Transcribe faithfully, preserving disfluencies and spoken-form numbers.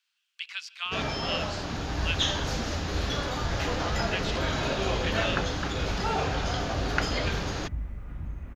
Because God loves legends. That's true. It does.